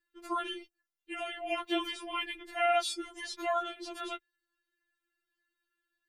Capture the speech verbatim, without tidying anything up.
Freddy, you know you walk down these winding paths through these gardens and there's a